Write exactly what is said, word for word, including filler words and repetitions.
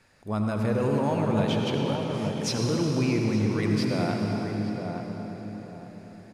one they've had a long relationship with. It's a little weird when you really start.